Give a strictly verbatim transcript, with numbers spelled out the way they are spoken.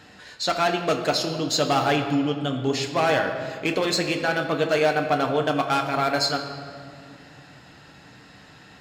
Sakaling magkasunog sa bahay dulot ng bushfire, ito ay sa gitna ng pagtataya ng panahon na makakaranas ng